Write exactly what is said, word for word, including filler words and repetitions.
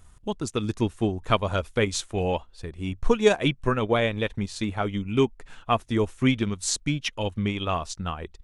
"What does the little fool cover her face for?" said he. "Pull your apron away and let me see how you look after your freedom of speech of me last night."